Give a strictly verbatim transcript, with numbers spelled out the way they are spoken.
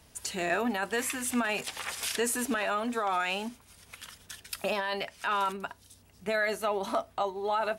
Two. Now this is my this is my own drawing, and um, there is a, a lot of